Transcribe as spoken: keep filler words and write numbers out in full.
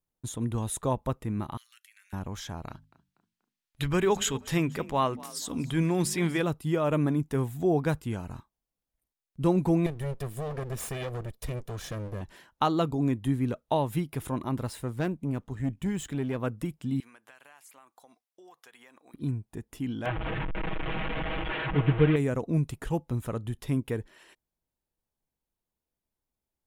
som du har skapat dig med alla dina nära och kära. Du börjar också tänka på allt som du någonsin velat göra men inte vågat göra. De gånger du inte vågade säga vad du tänkte och kände. Alla gånger du ville avvika från andras förväntningar på hur du skulle leva ditt liv, men där rädslan kom återigen och inte tillät. Och det börjar göra ont i kroppen för att du tänker: